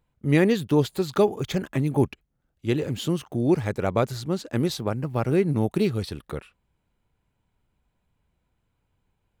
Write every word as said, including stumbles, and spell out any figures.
میٲنِس دوستس گوٚو أچھن انہِ گوٚٹ ییٚلہ أمۍ سٕنٛز کوٗر حیدرآبادس منٛز أمس وننہٕ ورٲے نوکری حٲصل کٔر۔